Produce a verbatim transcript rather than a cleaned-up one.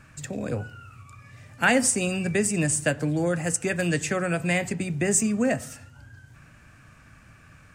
toil. I have seen the busyness that the Lord has given the children of man to be busy with.